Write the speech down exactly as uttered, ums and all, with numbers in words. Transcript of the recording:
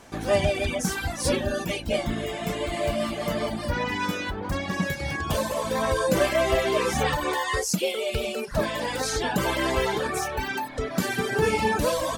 Place to begin. Always asking questions.